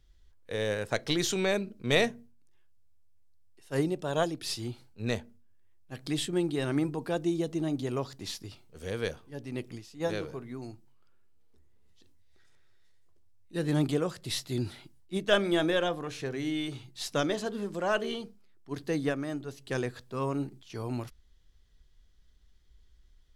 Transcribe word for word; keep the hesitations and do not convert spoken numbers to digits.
Ε, θα κλείσουμε με... Θα είναι παράληψη. Ναι. Να κλείσουμε και να μην πω κάτι για την Αγγελόχτιστη. Βέβαια. Για την εκκλησία Βέβαια. του χωριού. Για την Αγγελόχτιστη. Ήταν μια μέρα βροχερή στα μέσα του Φεβράρι που ήρθε για μένα το θκιαλεχτόν και όμορφο.